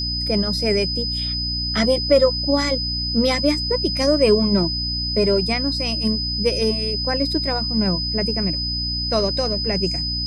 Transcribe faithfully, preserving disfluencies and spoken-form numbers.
que no sé de ti. A ver, pero ¿cuál? Me habías platicado de uno, pero ya no sé en, de, eh, ¿cuál es tu trabajo nuevo? Platícamelo. Todo, todo, plática.